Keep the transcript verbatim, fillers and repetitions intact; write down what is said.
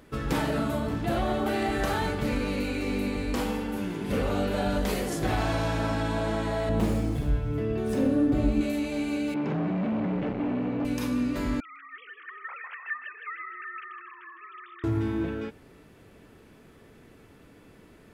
I don't know where I'd be. Your love is life to me.